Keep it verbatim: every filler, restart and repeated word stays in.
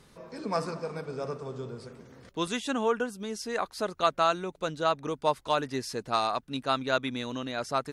इल्म हासिल करने पे ज्यादा तवज्जो दे सके। पोजीशन होल्डर्स में से अक्सर का ताल्लुक पंजाब ग्रुप ऑफ कॉलेजेस से था। अपनी कामयाबी में उन्होंने असातिज़ा